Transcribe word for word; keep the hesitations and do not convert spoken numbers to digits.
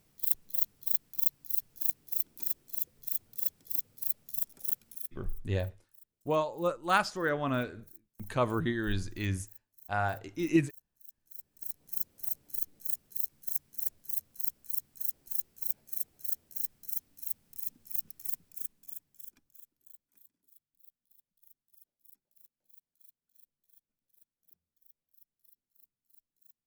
Yeah. Well, last story I want to cover here is is uh, it, it's.